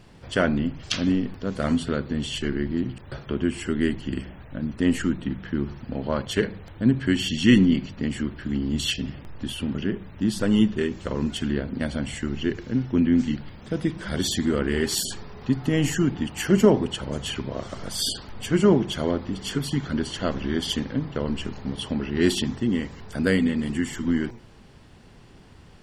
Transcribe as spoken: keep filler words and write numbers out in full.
자니 아니 다 담슬라된 쉐베기 도도 쇼게기 아니 덴슈디 퓨 뭐가체 아니 표 시제니 덴슈 퓨니 신 디숨레 디사니데 겨울칠이야 냐산 슈제 엔 군둥기 타디 가르시기어레스 디텐슈디 초조고 자와치르 바스 초조 자와디 칠시 칸데스 차브레신 엔 겨울칠 뭐 소므레신 등에 단단히 내는 주슈고요